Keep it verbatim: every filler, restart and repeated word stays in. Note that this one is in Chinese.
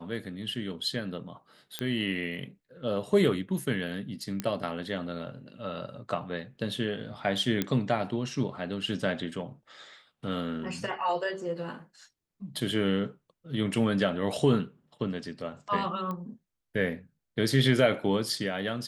位肯定是有限的嘛，所以呃会有一部分人已经到达了这样的呃岗位，但是还是更大多数还都是在这种嗯，还是在熬的阶段。就是用中文讲就是混混的阶段，对。嗯嗯。对，尤其是在国企啊、央企